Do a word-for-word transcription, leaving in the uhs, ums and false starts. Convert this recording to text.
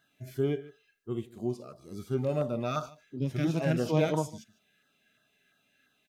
Phil wirklich großartig. Also Phil Neumann danach, für mich einer der stärksten.